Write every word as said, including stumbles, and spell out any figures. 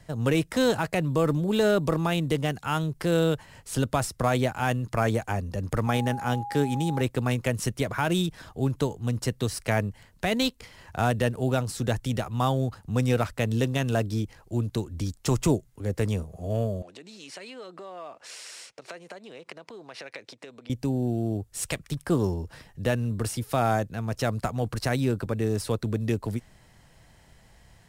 Mereka akan bermula bermain dengan angka selepas perayaan-perayaan, dan permainan angka ini mereka mainkan setiap hari untuk mencetuskan panik uh, dan orang sudah tidak mahu menyerahkan lengan lagi untuk dicocok, katanya. Oh, jadi saya agak tertanya-tanya eh kenapa masyarakat kita begitu skeptikal dan bersifat uh, macam tak mau percaya kepada suatu benda COVID.